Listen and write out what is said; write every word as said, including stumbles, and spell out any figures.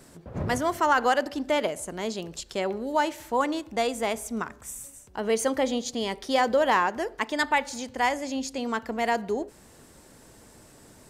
Mas vamos falar agora do que interessa, né, gente? Que é o iPhone dez S Max. A versão que a gente tem aqui é a dourada. Aqui na parte de trás a gente tem uma câmera dupla.